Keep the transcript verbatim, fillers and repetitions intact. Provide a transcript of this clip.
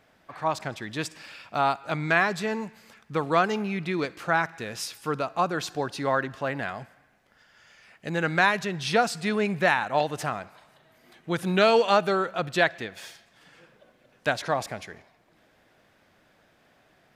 cross country. Just uh, imagine the running you do at practice for the other sports you already play now, and then imagine just doing that all the time with no other objective. That's cross country.